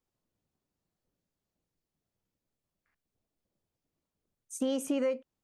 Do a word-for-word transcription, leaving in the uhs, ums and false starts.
Sí, sí, de